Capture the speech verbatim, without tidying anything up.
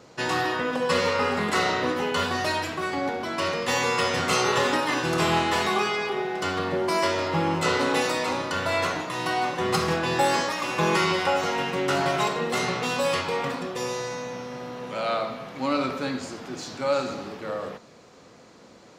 One of the things that this does is that there are